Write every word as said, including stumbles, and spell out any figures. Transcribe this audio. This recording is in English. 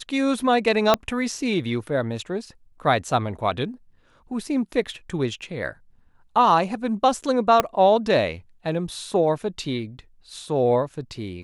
"Excuse my getting up to receive you, fair mistress," cried Simon Quanden, who seemed fixed to his chair. "I have been bustling about all day, and am sore fatigued, sore fatigued."